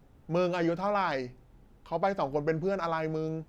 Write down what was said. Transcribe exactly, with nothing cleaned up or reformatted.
มึงอายุเท่าไหร่เขาไปสองคนเป็นเพื่อนอะไรมึง